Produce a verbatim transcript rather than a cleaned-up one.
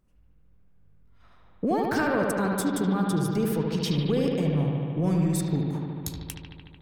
One carrot and two tomatoes dey for kitchen wey Eno wan use cook.